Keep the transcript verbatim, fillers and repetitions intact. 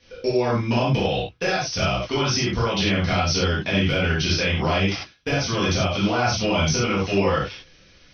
Or mumble. That's tough. Going to see a Pearl Jam concert any better just ain't right. That's really tough. And last one, seven oh four.